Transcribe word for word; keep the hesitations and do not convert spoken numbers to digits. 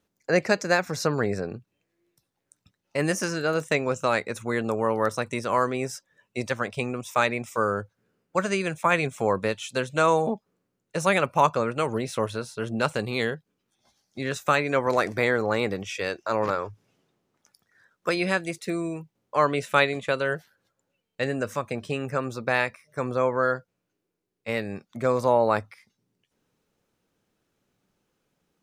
And they cut to that for some reason. And this is another thing with, like, it's weird in the world where it's like these armies, these different kingdoms fighting for, what are they even fighting for, bitch? There's no, it's like an apocalypse. There's no resources. There's nothing here. You're just fighting over, like, barren land and shit. I don't know. But you have these two armies fighting each other, and then the fucking king comes back, comes over, and goes all, like,